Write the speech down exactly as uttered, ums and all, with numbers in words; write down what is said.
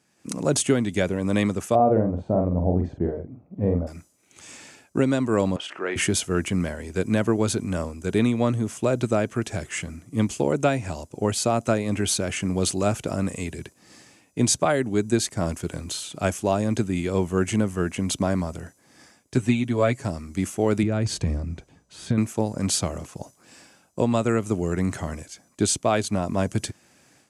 Let's join together in the name of the Father, and the Son, and the Holy Spirit. Amen. Remember, O most gracious Virgin Mary, that never was it known that anyone who fled to thy protection, implored thy help, or sought thy intercession was left unaided. Inspired with this confidence, I fly unto thee, O Virgin of Virgins, my Mother. To thee do I come, before thee I stand, sinful and sorrowful. O Mother of the Word incarnate, despise not my petition.